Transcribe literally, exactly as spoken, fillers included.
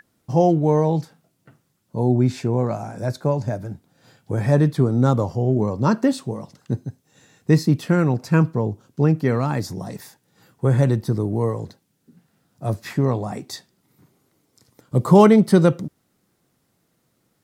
The whole world, oh, we sure are. That's called heaven. We're headed to another whole world. Not this world. This eternal, temporal, blink your eyes life. We're headed to the world of pure light. According to the